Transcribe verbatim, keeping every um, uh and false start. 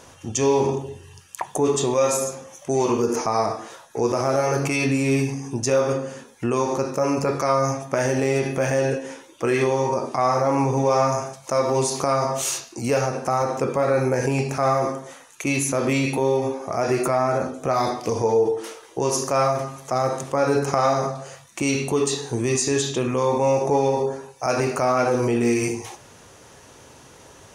जो कुछ वर्ष पूर्व था। उदाहरण के लिए, जब लोकतंत्र का पहले पहल प्रयोग आरंभ हुआ तब उसका यह तात्पर्य नहीं था कि सभी को अधिकार प्राप्त हो। उसका तात्पर्य था कि कुछ विशिष्ट लोगों को अधिकार मिले।